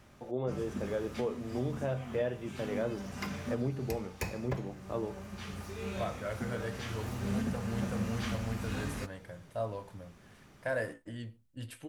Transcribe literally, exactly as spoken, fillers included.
alguma vez, tá ligado? E, pô, nunca perde, tá ligado? É muito bom, meu. É muito bom. Tá louco. Pá, pior que eu joguei aquele jogo muita, muita, muita, muitas vezes também, cara. Tá louco, meu. Cara, e, e tipo,